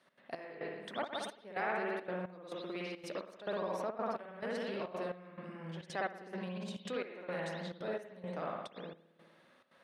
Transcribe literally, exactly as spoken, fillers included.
Czy masz jakieś takie rady, które mogłabyś powiedzieć od czego osoba, która myśli o tym, że chciałaby coś zmienić, czuje wewnętrznie, że to jest nie to? Czy